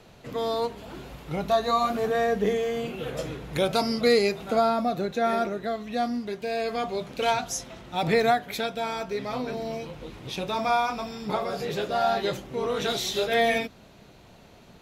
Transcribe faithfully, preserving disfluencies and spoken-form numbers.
घृतयो निरेधि घृतं पीत्वा मधुचारुकव्यं पितेव पुत्र अभिरक्षतादिमौ शतमानं भवति शतायुः पुरुषः शतेन